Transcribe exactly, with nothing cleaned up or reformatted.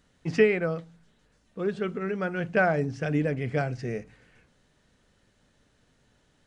Sincero. Por eso el problema no está en salir a quejarse.